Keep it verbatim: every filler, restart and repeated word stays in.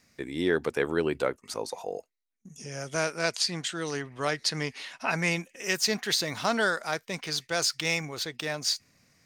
of the year, but they've really dug themselves a hole. Yeah, that that seems really right to me. I mean, it's interesting. Hunter, I think his best game was against